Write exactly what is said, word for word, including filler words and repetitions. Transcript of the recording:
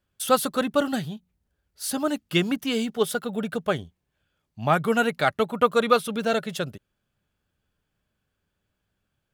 ବିଶ୍ୱାସ କରିପାରୁ ନାହିଁ, ସେମାନେ କେମିତି ଏହି ପୋଷାକଗୁଡ଼ିକ ପାଇଁ ମାଗଣାରେ କାଟକୁଟ କରିବା ସୁବିଧା ରଖିଛନ୍ତି!